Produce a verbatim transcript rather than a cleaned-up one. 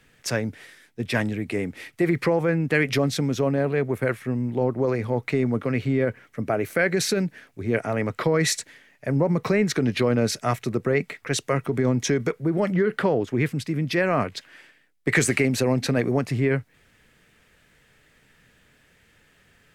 time, the January game. Davy Provan, Derek Johnson was on earlier. We've heard from Lord Willie Hockey, and we're going to hear from Barry Ferguson. We'll hear Ali McCoist. And Rob McLean's going to join us after the break. Chris Burke will be on too. But we want your calls. We'll hear from Stephen Gerrard because the games are on tonight. We want to hear